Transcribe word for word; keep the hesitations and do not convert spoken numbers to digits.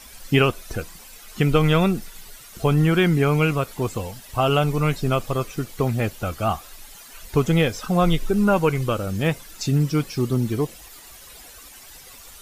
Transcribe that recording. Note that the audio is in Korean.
이렇듯 김덕령은 권율의 명을 받고서 반란군을 진압하러 출동했다가 도중에 상황이 끝나버린 바람에 진주 주둔지로